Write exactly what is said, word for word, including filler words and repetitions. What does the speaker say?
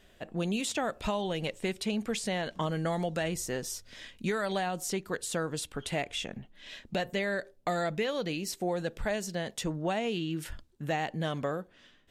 When you start polling at fifteen percent on a normal basis, you're allowed Secret Service protection. But there are abilities for the president to waive that number